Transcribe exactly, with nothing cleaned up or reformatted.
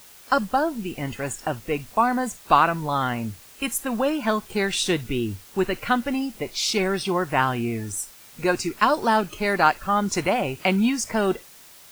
above the interest of Big Pharma's bottom line. It's the way healthcare should be, with a company that shares your values. Go to Out Loud Care dot com today and use code